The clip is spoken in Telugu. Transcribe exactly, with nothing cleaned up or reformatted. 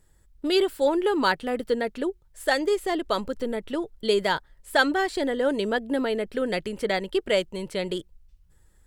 మీరు ఫోన్లో మాట్లాడుతున్నట్లు, సందేశాలు పంపుతున్నట్లు లేదా సంభాషణలో నిమగ్నమైనట్లు నటించడానికి ప్రయత్నించండి.